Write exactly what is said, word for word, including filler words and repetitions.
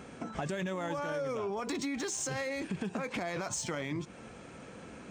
I don't know where Whoa, I was going with that. What did you just say? Okay, that's strange.